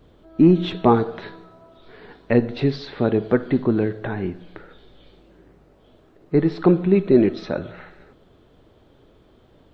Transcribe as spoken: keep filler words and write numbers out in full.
Each path exists for a particular type. It is complete in itself.